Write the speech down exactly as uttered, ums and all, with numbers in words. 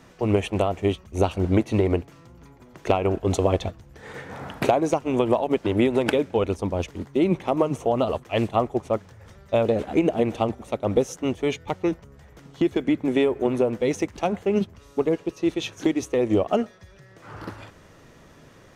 und möchten da natürlich Sachen mitnehmen. Kleidung und so weiter. Kleine Sachen wollen wir auch mitnehmen, wie unseren Geldbeutel zum Beispiel. Den kann man vorne auf einen Tankrucksack, äh, oder in einen Tankrucksack am besten natürlich packen. Hierfür bieten wir unseren Basic Tankring, modellspezifisch für die Stelvio an.